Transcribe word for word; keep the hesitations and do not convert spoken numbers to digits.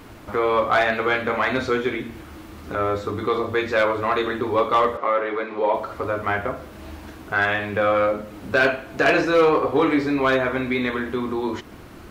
After I underwent a minor surgery, uh, so because of which I was not able to work out or even walk for that matter, and uh, that that is the whole reason why I haven't been able to do